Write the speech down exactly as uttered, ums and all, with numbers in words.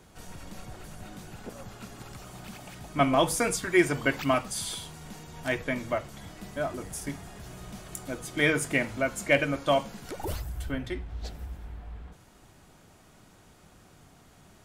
My mouse sensitivity is a bit much, I think, but yeah, let's see. Let's play this game. Let's get in the top twenty.